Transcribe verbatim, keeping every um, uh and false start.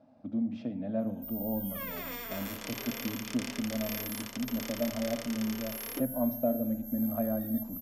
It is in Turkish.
Okuduğum bir şey neler oldu o olmadı yani. Bence çok çok diye bir şey yok. Şundan anlayabilirsiniz. Mesela ben hayatım boyunca hep Amsterdam'a gitmenin hayalini kurdum.